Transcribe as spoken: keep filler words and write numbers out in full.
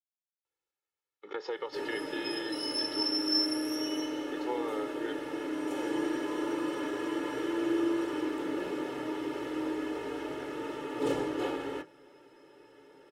Donc la cybersécurité et tout. Et toi, euh,